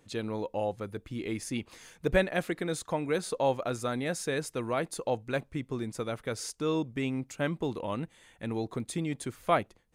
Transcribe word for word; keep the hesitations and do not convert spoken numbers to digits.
General of the P A C. The Pan-Africanist Congress of Azania says the rights of black people in South Africa are still being trampled on and will continue to fight